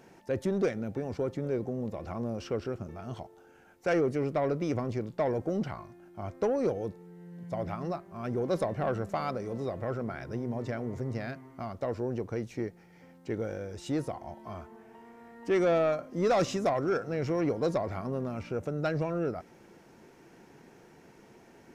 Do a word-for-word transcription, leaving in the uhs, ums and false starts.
在军队呢，不用说，军队的公共澡堂呢设施很完好。再有就是到了地方去了，到了工厂啊，都有澡堂子啊，有的澡票是发的，有的澡票是买的，一毛钱五分钱啊，到时候就可以去这个洗澡啊。这个一到洗澡日，那时候有的澡堂子呢是分单双日的。